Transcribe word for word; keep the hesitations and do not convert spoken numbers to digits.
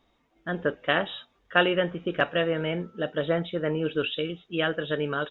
En tot cas, cal identificar prèviament la presència de nius d'ocells i altres animals.